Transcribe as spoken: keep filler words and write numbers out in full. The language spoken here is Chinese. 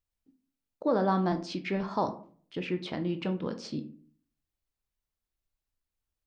过了浪漫期之后，就是权力争夺期。